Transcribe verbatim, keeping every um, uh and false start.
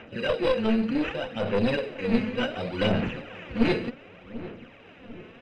terapia no empieza a tener en esta ambulancia.